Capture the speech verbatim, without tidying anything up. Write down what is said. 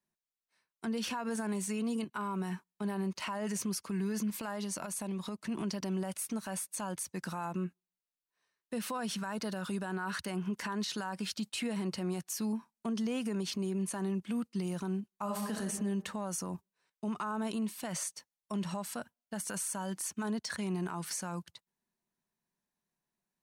Und ich habe seine sehnigen Arme und einen Teil des muskulösen Fleisches aus seinem Rücken unter dem letzten Rest Salz begraben. Bevor ich weiter darüber nachdenken kann, schlage ich die Tür hinter mir zu und lege mich neben seinen blutleeren, aufgerissenen Torso, umarme ihn fest und hoffe, dass das Salz meine Tränen aufsaugt.